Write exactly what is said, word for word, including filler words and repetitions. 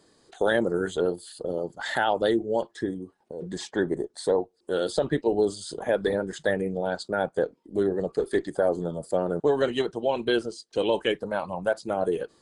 parameters of, of how they want to uh, distribute it. So uh, some people was had the understanding last night that we were going to put fifty thousand in the fund and we were going to give it to one business to locate the mountain home. That's not it.